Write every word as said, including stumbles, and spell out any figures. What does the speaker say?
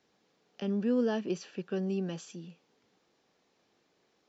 and real life is frequently messy